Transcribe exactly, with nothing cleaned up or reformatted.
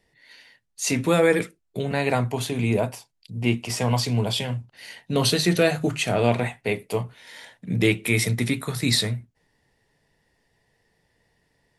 Sí puede haber una gran posibilidad de que sea una simulación. No sé si tú has escuchado al respecto de que científicos dicen